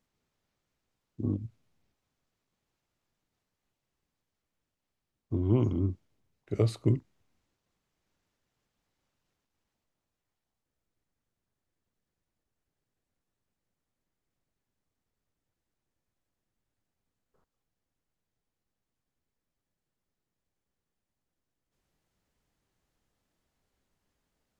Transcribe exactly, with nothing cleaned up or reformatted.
Mhm. Mhm. Ja, ist gut.